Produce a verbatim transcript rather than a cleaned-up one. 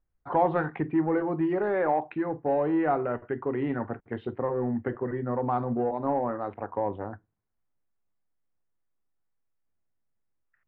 Cosa che ti volevo dire, occhio poi al pecorino, perché se trovi un pecorino romano buono è un'altra cosa. Eh.